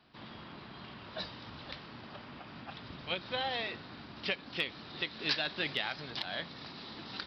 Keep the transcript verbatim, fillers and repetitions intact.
What's that? Tick, tick, tick. Is that the gas in the tire?